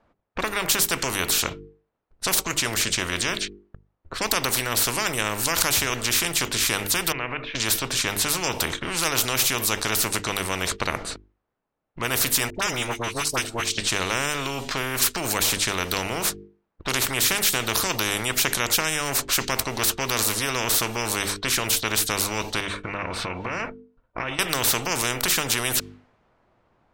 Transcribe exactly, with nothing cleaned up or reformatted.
Program Czyste Powietrze. Co w skrócie musicie wiedzieć? Kwota dofinansowania waha się od dziesięć tysięcy do nawet trzydzieści tysięcy złotych, w zależności od zakresu wykonywanych prac. Beneficjentami mogą zostać właściciele lub współwłaściciele domów, których miesięczne dochody nie przekraczają w przypadku gospodarstw wieloosobowych tysiąc czterysta złotych na osobę, a jednoosobowym tysiąc dziewięćset